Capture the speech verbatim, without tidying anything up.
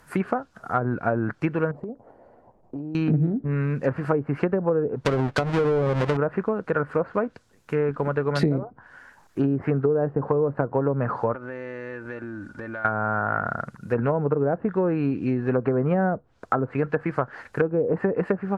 FIFA, al, al título en sí, y uh-huh. el FIFA diecisiete por, por el cambio de motor gráfico, que era el Frostbite, que como te comentaba, sí. y sin duda ese juego sacó lo mejor de, de, de la, del nuevo motor gráfico y, y de lo que venía a los siguientes FIFA. Creo que ese ese FIFA